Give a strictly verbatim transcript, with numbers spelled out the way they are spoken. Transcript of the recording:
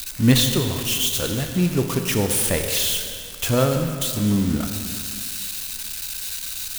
Mister Rochester, let me look at your face. Turn to the moonlight.